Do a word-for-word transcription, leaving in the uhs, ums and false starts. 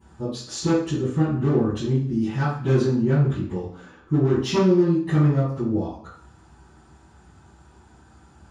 Stubbs stepped to the front door to meet the half-dozen young people who were chillily coming up the walk.